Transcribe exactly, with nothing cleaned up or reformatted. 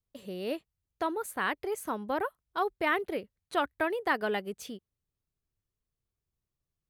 ହେ, ତମ ସାର୍ଟ୍‌ରେ ସମ୍ବର ଆଉ ପ୍ୟାଣ୍ଟ୍‌ରେ ଚଟଣୀ ଦାଗ ଲାଗିଛି ।